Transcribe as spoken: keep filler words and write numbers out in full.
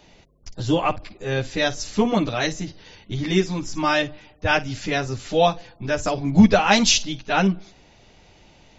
so ab äh, Vers fünfunddreißig. Ich lese uns mal da die Verse vor und das ist auch ein guter Einstieg dann.